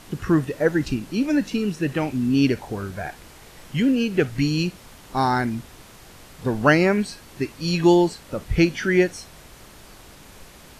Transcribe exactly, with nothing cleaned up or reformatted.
to prove to every team, even the teams that don't need a quarterback. You need to be on the Rams, the Eagles, the Patriots,